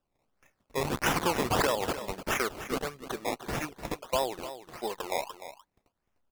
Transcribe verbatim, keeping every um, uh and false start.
In the people themselves, ensure freedom, democracy, and equality before the law.